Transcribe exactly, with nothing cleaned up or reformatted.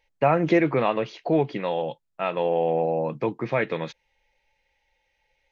ダンケルクのあの飛行機の、あのードッグファイトの